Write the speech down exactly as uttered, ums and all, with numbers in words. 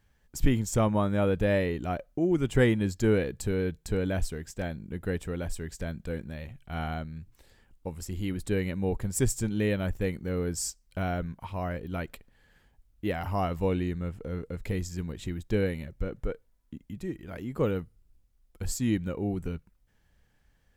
speaking to someone the other day, like all the trainers do it to a, to a lesser extent, a greater or lesser extent, don't they? Um, obviously he was doing it more consistently, and I think there was um high like yeah higher volume of, of, of cases in which he was doing it. But but you do like you got to assume that all the